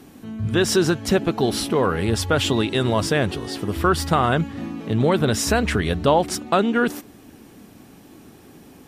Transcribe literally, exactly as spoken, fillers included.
This is a typical story, especially in Los Angeles. For the first time in more than a century, adults under th-